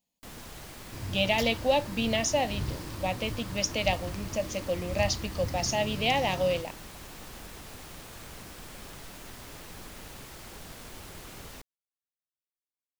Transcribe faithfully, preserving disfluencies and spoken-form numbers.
Geralekuak bi nasa ditu, batetik bestera gurutzatzeko lurrazpiko pasabidea dagoela.